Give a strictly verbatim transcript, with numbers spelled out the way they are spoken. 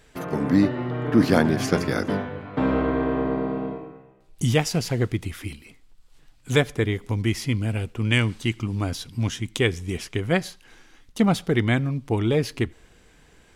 Εκπομπή του Γιάννη Ευσταθιάδη. Γεια σας αγαπητοί φίλοι. Δεύτερη εκπομπή σήμερα του νέου κύκλου μας μουσικές διασκευές και μας περιμένουν πολλές και